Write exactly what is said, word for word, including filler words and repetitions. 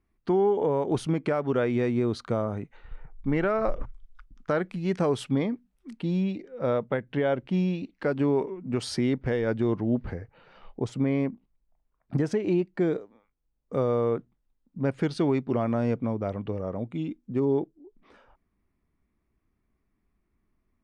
तो उसमें क्या बुराई है, ये उसका है। मेरा तर्क ये था उसमें कि पैट्रियार्की का जो जो शेप है या जो रूप है उसमें, जैसे एक आ, मैं फिर से वही पुराना ही अपना उदाहरण दोहरा रहा हूँ कि जो